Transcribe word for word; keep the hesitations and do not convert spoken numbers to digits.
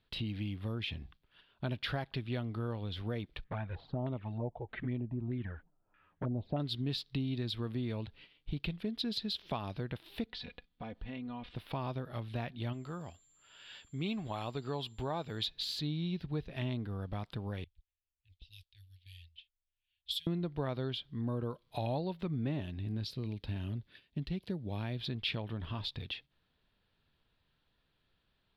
T V version. An attractive young girl is raped by the son of a local community leader. When the son's misdeed is revealed, he convinces his father to fix it by paying off the father of that young girl. Meanwhile, the girl's brothers seethe with anger about the rape and plot their revenge. Soon the brothers murder all of the men in this little town and take their wives and children hostage.